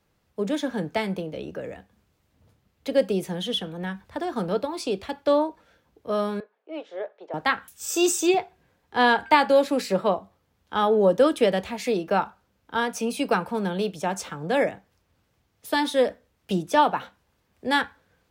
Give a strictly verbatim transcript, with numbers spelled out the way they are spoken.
我就是很淡定的一个人。这个底层是什么呢？他对很多东西他都嗯阈值比较大。七夕呃大多数时候啊、呃、我都觉得他是一个啊、呃、情绪管控能力比较强的人，算是比较吧。那